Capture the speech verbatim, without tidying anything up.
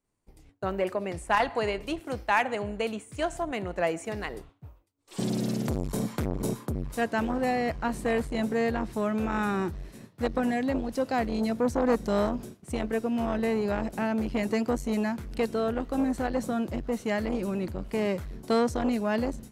donde el comensal puede disfrutar de un delicioso menú tradicional. Tratamos de hacer siempre de la forma de ponerle mucho cariño, por sobre todo, siempre como le digo a, a mi gente en cocina, que todos los comensales son especiales y únicos, que todos son iguales.